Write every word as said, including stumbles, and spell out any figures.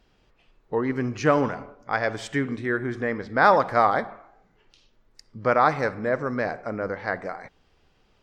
Or even Jonah. I have a student here whose name is Malachi, but I have never met another Haggai.